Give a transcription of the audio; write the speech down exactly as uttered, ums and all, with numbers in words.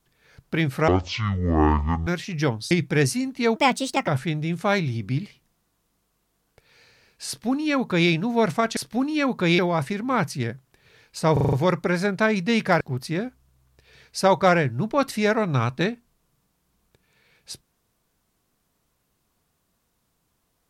prin frații Wagner și Jones. Îi prezint eu pe aceștia ca fiind infailibili. Spun eu că ei nu vor face, spun eu că e o afirmație sau vor prezenta idei care cuție sau care nu pot fi eronate.